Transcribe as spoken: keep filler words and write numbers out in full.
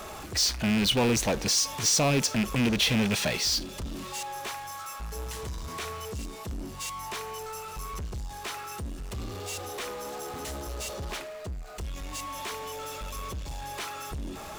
as well as like the, the sides and under the chin of the face.